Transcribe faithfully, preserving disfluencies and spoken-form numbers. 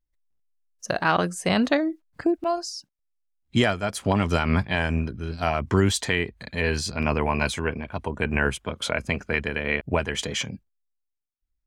Is it Alexander Kudmos? Yeah, that's one of them. And uh, Bruce Tate is another one that's written a couple good Nerves books. I think they did a Weather Station.